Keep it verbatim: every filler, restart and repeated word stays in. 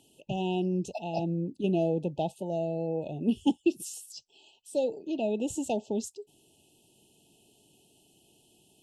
and, um, you know, the buffalo. And so, you know, this is our first